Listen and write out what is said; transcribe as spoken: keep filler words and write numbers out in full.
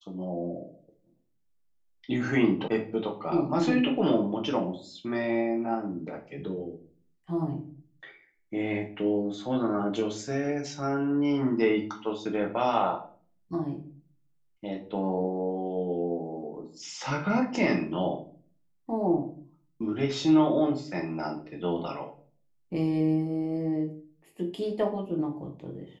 その、湯布院と別府とか、うん、まあそういうとこももちろんおすすめなんだけど、はい。えっと、そうだな、女性さんにんで行くとすれば、はい。えっと、佐賀県のおう。嬉野温泉なんてどうだろう。えー、ちょっと聞いたことなかったです。